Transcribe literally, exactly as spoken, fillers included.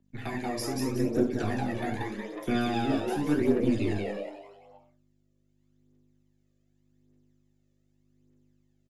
حاجة وسيلة إن أنت بتعمل حاجة، فلا في فرق كبير يعني.